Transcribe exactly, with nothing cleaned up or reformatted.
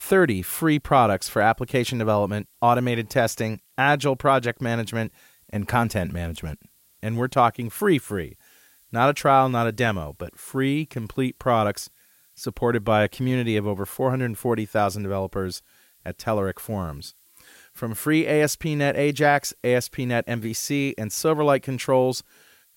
thirty free products for application development, automated testing, agile project management, and content management. And we're talking free, free. Not a trial, not a demo, but free, complete products supported by a community of over four hundred forty thousand developers at Telerik Forums. From free A S P dot NET Ajax, A S P dot NET M V C, and Silverlight controls